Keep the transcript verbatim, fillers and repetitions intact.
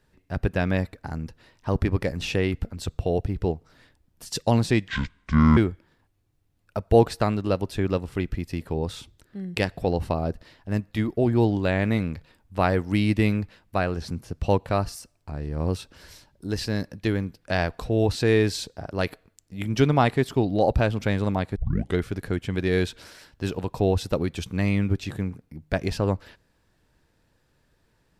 epidemic and help people get in shape and support people. It's honestly, just do a bog standard level two, level three P T course, mm. get qualified, and then do all your learning via reading, via listening to podcasts, I yours, listening, doing uh, courses, uh, like you can join the MyCoach School. A lot of personal trainers on the MyCoach School go through the coaching videos. There's other courses that we just named, which you can bet yourself on.